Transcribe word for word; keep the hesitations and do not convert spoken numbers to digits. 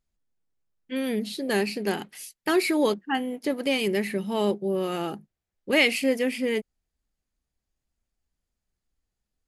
嗯，是的，是的。当时我看这部电影的时候，我我也是就是